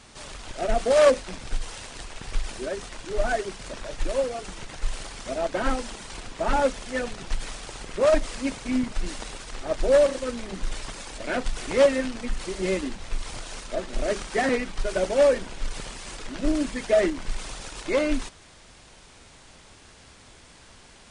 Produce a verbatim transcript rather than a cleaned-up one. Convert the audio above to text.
Работать! Рассылаюсь по поселам, городам, пашням, сотни тысяч оборванных, расстрелянных земель. Возвращается домой с музыкой, песней.